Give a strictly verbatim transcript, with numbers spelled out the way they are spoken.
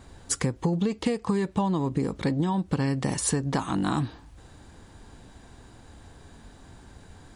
publike koji je ponovo bio pred njom pre deset dana.